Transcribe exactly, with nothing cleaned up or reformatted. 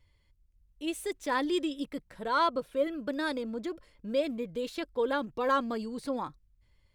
इस चाल्ली दी इक खराब फिल्म बनाने मूजब में निर्देशक कोला बड़ा मायूस होआं।